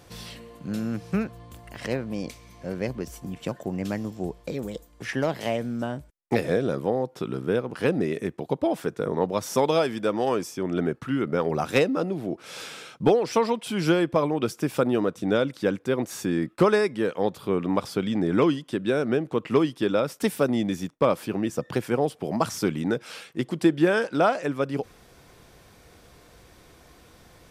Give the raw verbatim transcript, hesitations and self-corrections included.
Mmh. Rêver, un verbe signifiant qu'on aime à nouveau. Eh ouais, je le rême. Et elle invente le verbe rêmer. Et pourquoi pas en fait, hein. On embrasse Sandra évidemment, et si on ne l'aimait plus, eh ben, on la rême à nouveau. Bon, changeons de sujet et parlons de Stéphanie en matinale qui alterne ses collègues entre Marceline et Loïc. Eh bien, même quand Loïc est là, Stéphanie n'hésite pas à affirmer sa préférence pour Marceline. Écoutez bien, là, elle va dire...